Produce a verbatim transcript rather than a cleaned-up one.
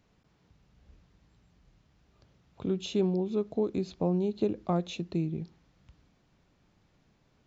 включи музыку исполнитель а четыре